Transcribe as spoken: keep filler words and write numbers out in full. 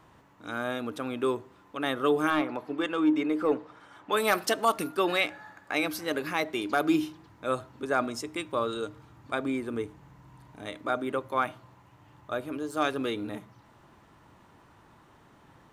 Đấy, một trăm nghìn đô. Con này row hai mà không biết nó uy tín hay không. Mỗi anh em chatbot thành công ấy, anh em sẽ nhận được hai tỷ Barbie. Ờ, bây giờ mình sẽ kích vào Barbie cho mình. Đấy, Barbie Dogecoin. Rồi anh em sẽ soi cho mình này.